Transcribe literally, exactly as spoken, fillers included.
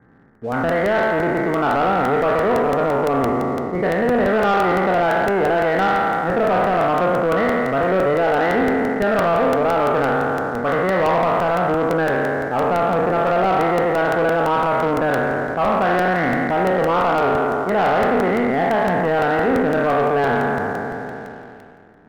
ఒంటరిగా ఎదుగుతున్నారా ఏ పట్టదు అర్థమవుతోంది. ఇక రెండు వేల ఇరవై నాలుగు ఎన్నికల ఎలాగైనా మిత్రపక్షాల మద్దతుతోనే బరిలో దిగాలనేది చంద్రబాబు దురాలోచన. ఇప్పటికే వామపక్షాలను దూరుతున్నారు. అవకాశం వచ్చినప్పుడల్లా బీజేపీకి అనుకూలంగా మాట్లాడుతూ ఉంటారు. పవన్ కళ్యాణ్ని పల్లెత్తు మాట అన్నారు. ఇలా వైసీపీని ఏకాచం చేయాలనేది చంద్రబాబు ప్లాన్.